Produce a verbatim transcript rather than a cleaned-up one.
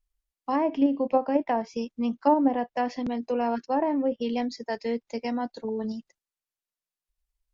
Aeg liigub aga edasi ning kaamerate asemel tulevad varem või hiljem seda tööd tegema droonid.